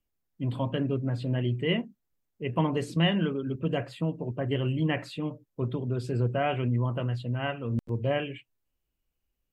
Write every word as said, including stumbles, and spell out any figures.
une trentaine d'autres nationalités. Et pendant des semaines, le, le peu d'action, pour ne pas dire l'inaction, autour de ces otages au niveau international, au niveau belge,